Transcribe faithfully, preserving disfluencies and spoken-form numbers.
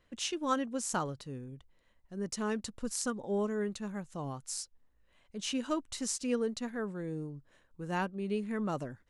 What she wanted was solitude, and the time to put some order into her thoughts, and she hoped to steal into her room without meeting her mother,